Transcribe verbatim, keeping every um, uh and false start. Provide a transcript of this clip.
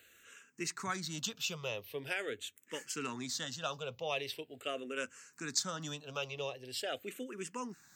this crazy Egyptian man from Harrods bops along. He says, you know, I'm going to buy this football club. I'm going to going to turn you into the Man United of the South. We thought he was bonkers.